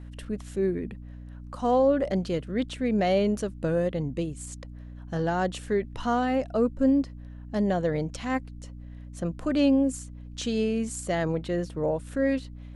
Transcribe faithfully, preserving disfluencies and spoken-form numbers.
stuffed with food, cold and yet rich remains of bird and beast, a large fruit pie opened, another intact, some puddings, cheese, sandwiches, raw fruit,